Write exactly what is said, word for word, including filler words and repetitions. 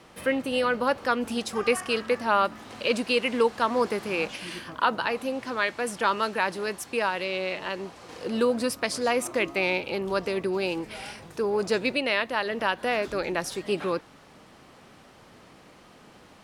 Different थी और बहुत कम थी, छोटे स्केल पे था, एजुकेटेड लोग कम होते थे। अब आई थिंक हमारे पास ड्रामा ग्रेजुएट्स भी आ रहे हैं एंड लोग जो स्पेशलाइज करते हैं in what they are doing, तो जब भी नया टैलेंट आता है तो इंडस्ट्री की ग्रोथ